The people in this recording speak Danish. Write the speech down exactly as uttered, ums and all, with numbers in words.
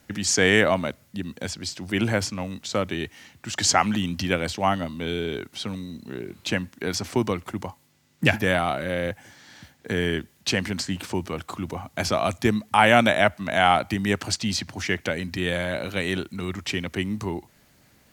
vi sagde om, at jamen, altså, hvis du vil have sådan nogle, så er det, du skal sammenligne de der restauranter med sådan nogle øh, champ, altså fodboldklubber. Ja. De der øh, øh, Champions League fodboldklubber. Altså, og dem ejerne af dem er, det er mere prestigeprojekter, end det er reelt noget, du tjener penge på.